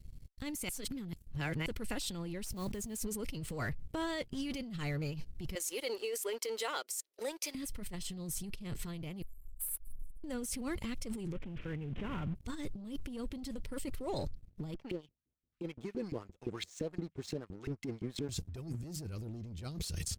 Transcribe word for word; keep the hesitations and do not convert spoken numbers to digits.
I'm Sasha, the professional your small business was looking for. But you didn't hire me because you didn't use LinkedIn Jobs. LinkedIn has professionals you can't find anywhere. Those who aren't actively looking for a new job, but might be open to the perfect role, like me. In a given month, over seventy percent of LinkedIn users don't visit other leading job sites.